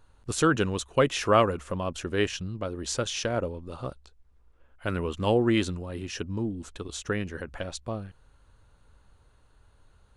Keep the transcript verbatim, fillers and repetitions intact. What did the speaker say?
The surgeon was quite shrouded from observation by the recessed shadow of the hut, and there was no reason why he should move till the stranger had passed by.